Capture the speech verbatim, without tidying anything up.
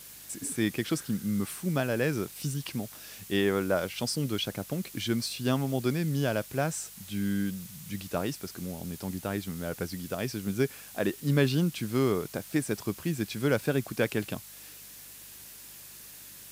c'est, c'est quelque chose qui me fout mal à l'aise physiquement. Et euh, la chanson de Chaka Ponk, je me suis à un moment donné mis à la place du, du guitariste, parce que bon, en étant guitariste, je me mets à la place du guitariste, et je me disais, allez, imagine, tu veux, t'as fait cette reprise et tu veux la faire écouter à quelqu'un.